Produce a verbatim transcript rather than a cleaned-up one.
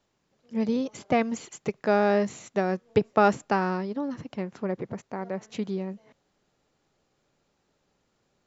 really stamps stickers the paper star you know last time can fold the paper star the three D one